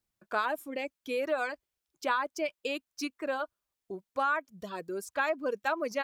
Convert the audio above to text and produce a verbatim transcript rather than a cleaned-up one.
काळफुडें केरळ च्याचें एक चिक्र उपाट धादोसकाय भरता म्हज्यांत.